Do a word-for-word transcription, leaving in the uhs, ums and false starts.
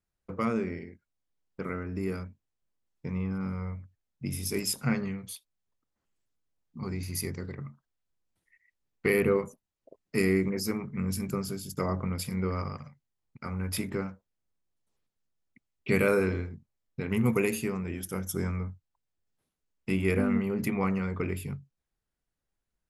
etapa de, de rebeldía. Tenía dieciséis años, o diecisiete creo. Pero eh, en ese, en ese entonces estaba conociendo a, a una chica que era del, del mismo colegio donde yo estaba estudiando y era Mm, mi último año de colegio.